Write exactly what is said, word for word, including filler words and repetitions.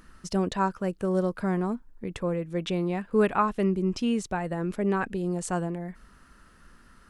"Don't talk like the Little Colonel," retorted Virginia, who had often been teased by them for not being a Southerner.